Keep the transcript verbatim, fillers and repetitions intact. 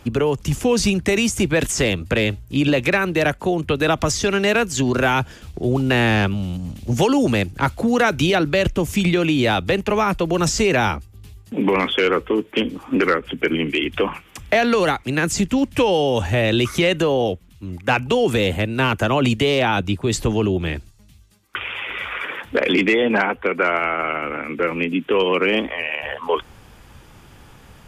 libro Tifosi interisti per sempre, il grande racconto della passione nerazzurra, un, um, un volume a cura di Alberto Figliolia. Ben trovato, buonasera. Buonasera a tutti, grazie per l'invito. E allora, innanzitutto eh, le chiedo da dove è nata, no, l'idea di questo volume? Beh, l'idea è nata da, da un editore eh, molto